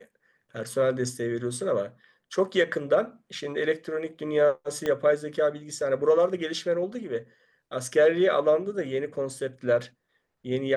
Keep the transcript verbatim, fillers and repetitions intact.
personel desteği veriyorsun ama çok yakından şimdi elektronik dünyası, yapay zeka, bilgisayar, buralarda gelişmeler olduğu gibi askerliği alanda da yeni konseptler, yeni